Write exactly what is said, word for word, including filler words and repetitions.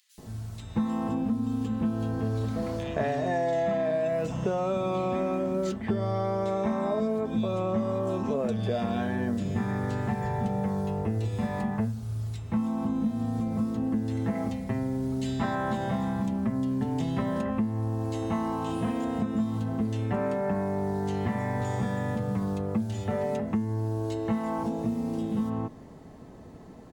At the drop of a dime,